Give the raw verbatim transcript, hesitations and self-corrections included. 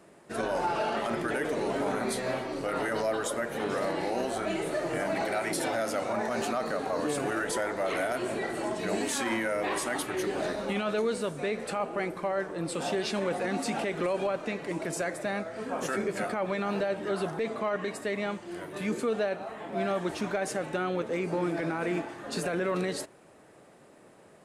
Unpredictable opponents, but we have a lot of respect for uh, Bolles, and, and Gennady still has that one-punch knockout power, so we were excited about that. And, you know, we'll see uh, what's next for Triple G. You know, there was a big top-ranked card in association with M T K Global, I think, in Kazakhstan. Sure, if you, if yeah. you caught wind on that, it was a big card, big stadium. Yeah. Do you feel that, you know, what you guys have done with Abel and Gennady, just that little niche